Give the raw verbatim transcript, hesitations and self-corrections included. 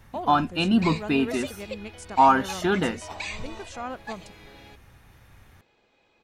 Hold on, on any book pages, or should it? Think of Charlotte Bronte.